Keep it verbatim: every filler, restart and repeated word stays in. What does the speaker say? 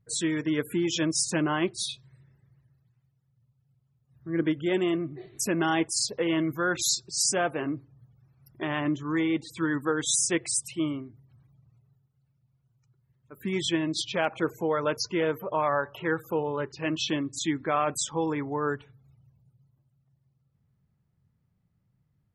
to the Ephesians tonight. We're going to begin in tonight in verse seven and read through verse sixteen. Ephesians chapter four, let's give our careful attention to God's holy word.